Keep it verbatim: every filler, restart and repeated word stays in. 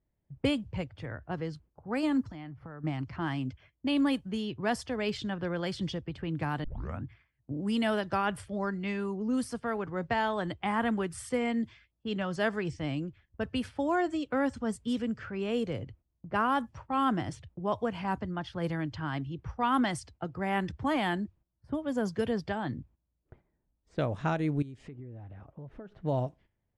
big picture of his grand plan for mankind, namely the restoration of the relationship between God and man. We know that God foreknew Lucifer would rebel and Adam would sin. He knows everything. But before the earth was even created, God promised what would happen much later in time. He promised a grand plan, so it was as good as done. So how do we figure that out? Well, first of all,